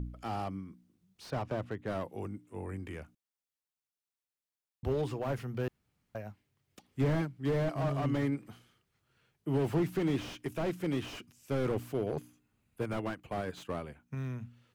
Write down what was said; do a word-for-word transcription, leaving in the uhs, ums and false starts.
um, South Africa or or India? Balls away from being. Yeah, yeah. yeah mm. I, I mean, well, if we finish, if they finish third or fourth, then they won't play Australia. Mm.